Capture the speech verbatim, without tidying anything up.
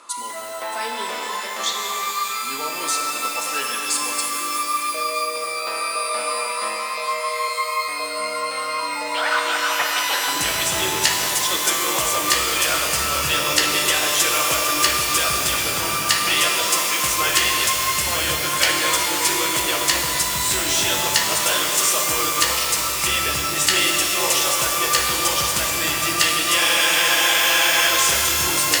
Пойми, я так больше не буду. Не волнуйся, это последнее письмо тебе. Мне приснилось, что ты была со мной рядом, смотрела на меня очаровательным взглядом. Нежный круг, приятный круг прикосновения. Твое дыхание разбудило меня вдруг. Все исчезло, оставив за собой дрожь. Время, не смей, не трожь, оставь мне эту ложь, оставь наедине меня.